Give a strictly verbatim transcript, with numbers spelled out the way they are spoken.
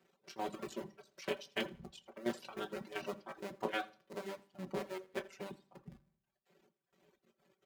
przechodzącą przez przejście od strony strony dobierze czarny pojazd, który jest w tym płynie pierwszeństwa.